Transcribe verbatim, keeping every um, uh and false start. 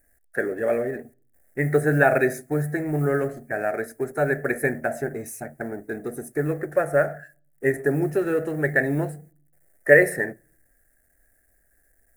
se los lleva al baile. Entonces la respuesta inmunológica, la respuesta de presentación, exactamente. Entonces, ¿qué es lo que pasa? Este, muchos de otros mecanismos crecen.